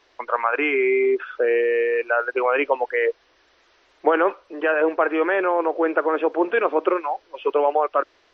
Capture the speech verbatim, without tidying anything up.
contra Madrid, eh, el Atlético de Madrid como que, bueno, ya es un partido menos, no cuenta con esos puntos y nosotros no, nosotros vamos al partido